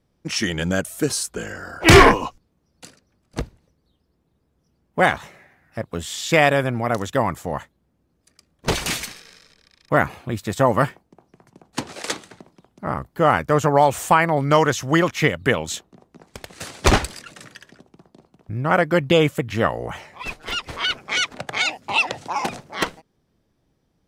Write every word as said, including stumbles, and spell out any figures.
Punching in that fist there. Well, that was sadder than what I was going for. Well, at least it's over. Oh, God, those are all final notice wheelchair bills. Not a good day for Joe.